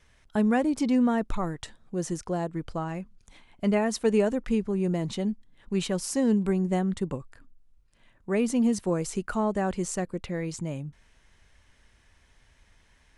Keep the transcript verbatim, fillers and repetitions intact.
"I'm ready to do my part," was his glad reply. "And as for the other people you mention, we shall soon bring them to book." Raising his voice, he called out his secretary's name.